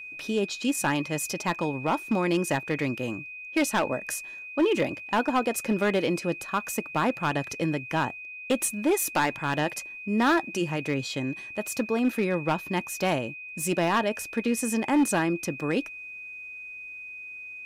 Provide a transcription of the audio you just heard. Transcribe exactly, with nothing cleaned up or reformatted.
P H D scientists to tackle rough mornings after drinking. Here's how it works. When you drink, alcohol gets converted into a toxic byproduct in the gut. It's this byproduct, not dehydration, that's to blame for your rough next day. ZBiotics produces an enzyme to break